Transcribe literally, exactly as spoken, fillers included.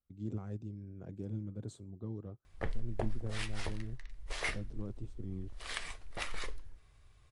جيل عادي من أجيال المدارس المجاورة. يعني الجيل بتاعي معظمه دلوقتي في